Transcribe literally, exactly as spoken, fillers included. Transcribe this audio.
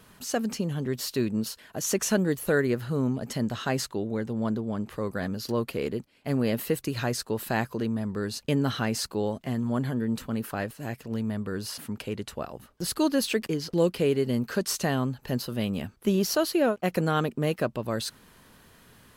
seventeen hundred students, uh, six hundred thirty of whom attend the high school where the one-to-one program is located. And we have fifty high school faculty members in the high school and one hundred twenty-five faculty members from K to twelve. The school district is located in Kutztown, Pennsylvania. The socioeconomic makeup of our school